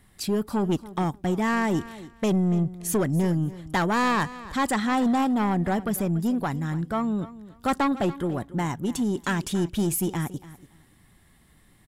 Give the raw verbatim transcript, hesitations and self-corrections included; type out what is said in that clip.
เชื้อโควิดออกไปได้เป็นส่วนหนึ่งแต่ว่าถ้าจะให้แน่นอน ร้อยเปอร์เซ็นต์ ยิ่งกว่านั้นก็ก็ต้องไปตรวจแบบวิธี อาร์ ที พี ซี อาร์ อีก